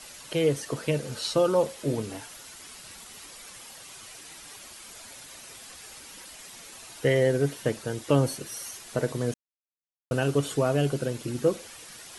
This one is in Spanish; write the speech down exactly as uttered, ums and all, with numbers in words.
que escoger solo una. Perfecto, entonces, para comenzar con algo suave, algo tranquilito,